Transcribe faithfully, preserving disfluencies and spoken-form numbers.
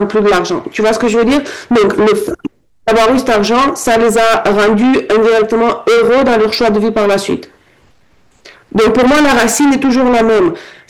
plus de l'argent. Tu vois ce que je veux dire? Donc, le fait d'avoir eu cet argent, ça les a rendus indirectement heureux dans leur choix de vie par la suite. Donc, pour moi, la racine est toujours la même.